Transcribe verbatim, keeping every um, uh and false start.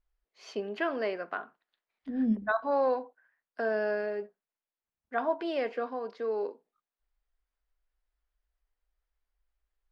行政类的吧。嗯。然后，呃，然后毕业之后就